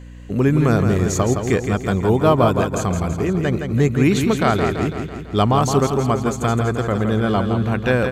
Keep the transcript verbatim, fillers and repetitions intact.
මුලින්ම මේ සෞඛ්‍ය නැත්නම් රෝගාබාධ සම්බන්ධයෙන් දැන් මේ ග්‍රීෂ්ම කාලයේදී ළමා සුරක්ෂා මධ්‍යස්ථාන වෙත පැමිණෙන ළමුන්ට